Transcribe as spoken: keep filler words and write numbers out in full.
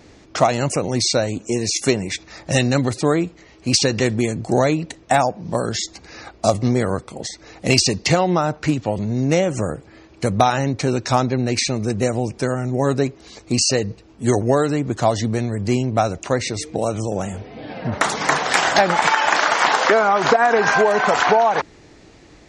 triumphantly say, it is finished. And then number three, he said there'd be a great outburst of miracles. And he said, tell my people never to buy into the condemnation of the devil that they're unworthy. He said, you're worthy because you've been redeemed by the precious blood of the Lamb. And, you know, that is worth applauding.